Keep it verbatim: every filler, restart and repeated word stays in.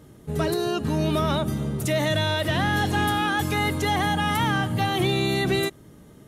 पलकुमा चेहरा